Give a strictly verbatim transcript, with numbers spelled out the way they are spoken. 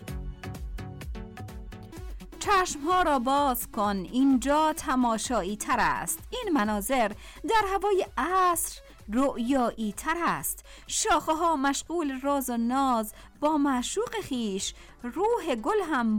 چشمها را باز کن، اینجا تماشایی تر است. این مناظر در هوای عصر رؤیایی تر است. شاخه ها مشغول راز و ناز با معشوق خیش، روح گل هم